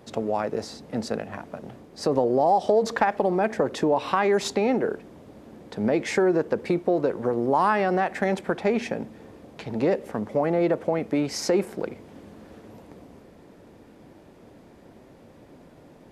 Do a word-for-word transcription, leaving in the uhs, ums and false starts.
as to why this incident happened. So the law holds Capital Metro to a higher standard to make sure that the people that rely on that transportation can get from point A to point B safely.